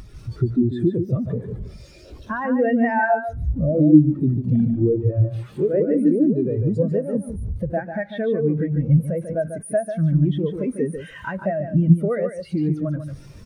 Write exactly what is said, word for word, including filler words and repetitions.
produce would have thunk it. I would have. Oh, you indeed would have. What, what are you doing today? Who's well, this is the Backpack Show where we bring you insights about success from unusual places. I found Ian Forrest, who is one of